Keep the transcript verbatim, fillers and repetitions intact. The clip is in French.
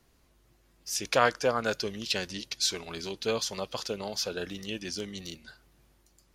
Ses caractères anatomiques indiquent, selon les auteurs, son appartenance à la lignée des hominines.